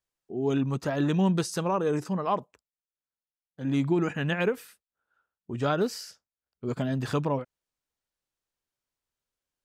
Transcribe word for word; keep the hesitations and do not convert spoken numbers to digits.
والمتعلمون باستمرار يرثون الأرض. اللي يقولوا إحنا نعرف وجالس وكان عندي خبرة